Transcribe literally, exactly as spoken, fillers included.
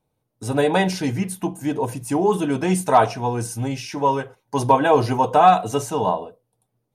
За найменший відступ від офіціозу людей страчували, знищували, позбавляли живота, засилали